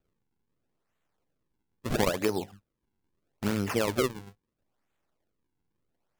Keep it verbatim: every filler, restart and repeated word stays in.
معجبه. مم، يعجبني.